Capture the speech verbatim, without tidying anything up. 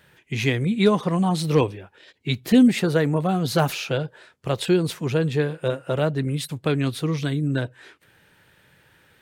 ziemi i ochrona zdrowia. I tym się zajmowałem zawsze, pracując w Urzędzie Rady Ministrów, pełniąc różne inne